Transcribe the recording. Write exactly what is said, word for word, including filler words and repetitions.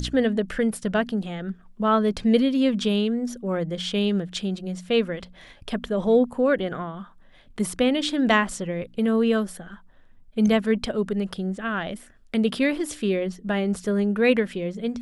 attachment of the prince to Buckingham, while the timidity of James, or the shame of changing his favorite, kept the whole court in awe, the Spanish ambassador, Inoiosa, endeavored to open the king's eyes, and to cure his fears by instilling greater fears into